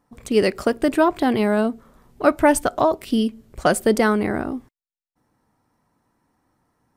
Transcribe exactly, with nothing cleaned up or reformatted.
to either click the drop-down arrow or press the Alt key plus the down arrow.